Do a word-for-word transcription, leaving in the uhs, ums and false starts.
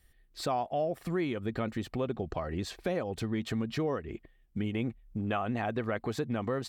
saw all three of the country's political parties fail to reach a majority, meaning none had the requisite number of